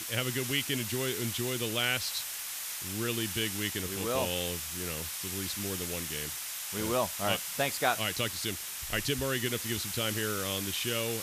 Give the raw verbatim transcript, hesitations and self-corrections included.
Have a good weekend. Enjoy enjoy the last really big weekend of we football. Will. You know, at least more than one game. We will. All right. Uh, Thanks, Scott. All right. Talk to you soon. All right. Tim Murray, good enough to give us some time here on the show.